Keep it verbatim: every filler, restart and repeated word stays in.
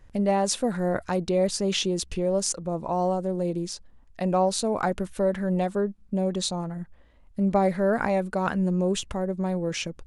And as for her, I dare say she is peerless above all other ladies, and also I preferred her never no dishonor, and by her I have gotten the most part of my worship.